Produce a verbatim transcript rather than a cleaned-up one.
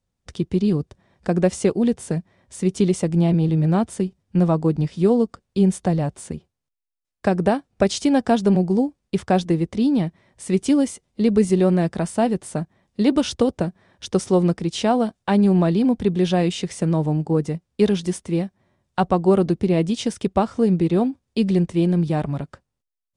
Короткий период, когда все улицы светились огнями иллюминаций, новогодних елок и инсталляций. Когда почти на каждом углу и в каждой витрине светилась либо зеленая красавица, либо что-то, что словно кричало о неумолимо приближающихся Новом Годе и Рождестве, а по городу периодически пахло имбирем и глинтвейном ярмарок.